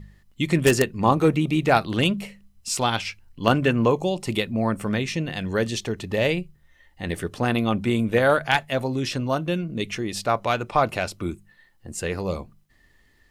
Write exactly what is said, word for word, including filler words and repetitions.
You can visit mongodb.link slash London Local to get more information and register today. And if you're planning on being there at Evolution London, make sure you stop by the podcast booth and say hello.